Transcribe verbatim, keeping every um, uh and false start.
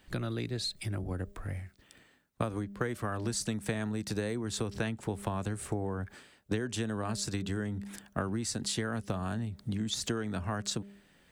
going to lead us in a word of prayer. Father, we pray for our listening family today. We're so thankful, Father, for their generosity during our recent share-a-thon. You're stirring the hearts of